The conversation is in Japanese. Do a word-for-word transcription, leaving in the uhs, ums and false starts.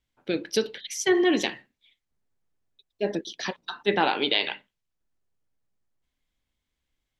ちょっとプレッシャーになるじゃん。来た時買ってたらみたいな。